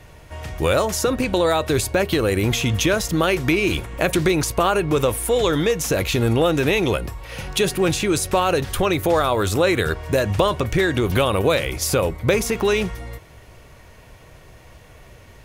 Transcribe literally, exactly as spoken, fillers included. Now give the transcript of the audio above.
Well, some people are out there speculating she just might be, after being spotted with a fuller midsection in London, England. Just when she was spotted twenty-four hours later, that bump appeared to have gone away, so basically,